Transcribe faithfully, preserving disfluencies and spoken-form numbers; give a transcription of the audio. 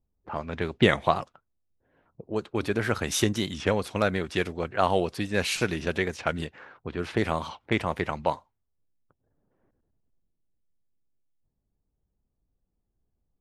糖的这个变化了。我我觉得是很先进，以前我从来没有接触过，然后我最近试了一下这个产品，我觉得非常好，非常非常棒。